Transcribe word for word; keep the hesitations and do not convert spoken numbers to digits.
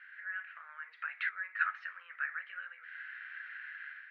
Followings by touring constantly and by regularly